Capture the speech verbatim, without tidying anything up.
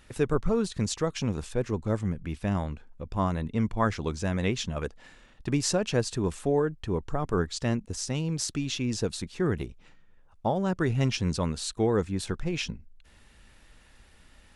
If the proposed construction of the federal government be found, upon an impartial examination of it, to be such as to afford to a proper extent the same species of security, all apprehensions on the score of usurpation